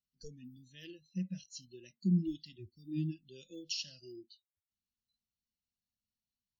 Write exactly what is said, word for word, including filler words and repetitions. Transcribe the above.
La commune nouvelle fait partie de la communauté de communes de Haute-Charente.